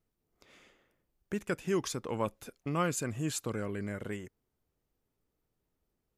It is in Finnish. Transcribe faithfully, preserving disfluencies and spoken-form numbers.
Pitkät hiukset ovat naisen historiallinen riippu.